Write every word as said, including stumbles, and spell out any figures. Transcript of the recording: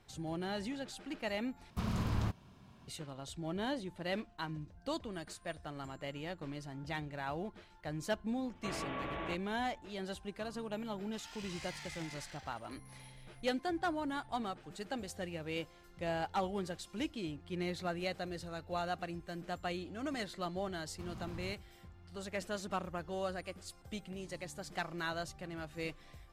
les mones i us explicarem de les mones i ho farem amb tot un expert en la matèria, com és en Jan Grau, que en sap moltíssim d'aquest tema i ens explicarà segurament algunes curiositats que se'ns escapaven. I amb tanta mona, home, potser també estaria bé que algú ens expliqui quina és la dieta més adequada per intentar pair no només la mona, sinó també totes aquestes barbacoes, aquests pícnics, aquestes carnades que anem a fer